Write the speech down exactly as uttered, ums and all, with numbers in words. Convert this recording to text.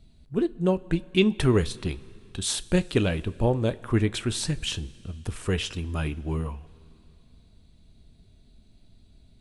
Would it not be interesting to speculate upon that critic's reception of the freshly made world?